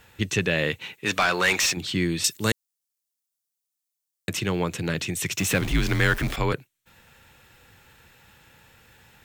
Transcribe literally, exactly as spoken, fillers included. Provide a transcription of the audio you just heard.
today is by Langston Hughes. nineteen oh one to nineteen sixty-seven. He was an American poet.